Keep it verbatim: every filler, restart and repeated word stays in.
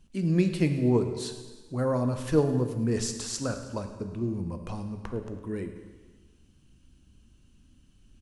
In meeting woods, whereon a film of mist slept like the bloom upon the purple grape.